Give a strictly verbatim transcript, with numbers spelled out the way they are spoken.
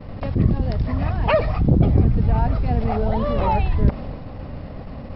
You have to know that tonight. But the dog's got to be willing to work.